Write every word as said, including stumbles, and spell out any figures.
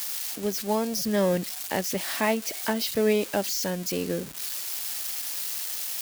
was once known as the Haight-Ashbury of San Diego.